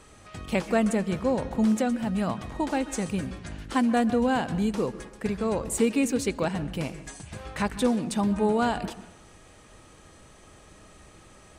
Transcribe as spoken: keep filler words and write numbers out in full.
객관적이고 공정하며 포괄적인 한반도와 미국 그리고 세계 소식과 함께 각종 정보와